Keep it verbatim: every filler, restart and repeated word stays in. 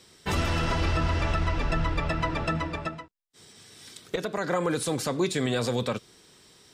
Это программа «Лицом к событию». Меня зовут Артем.